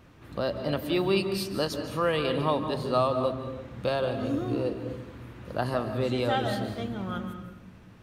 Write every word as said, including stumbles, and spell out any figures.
But in a few weeks, let's pray and hope this is all look better and good. But I have a video.